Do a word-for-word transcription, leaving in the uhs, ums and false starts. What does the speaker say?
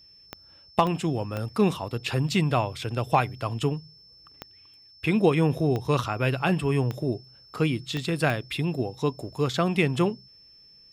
帮助我们更好地沉浸到神的话语当中。苹果用户和海外的安卓用户可以直接在苹果和谷歌商店中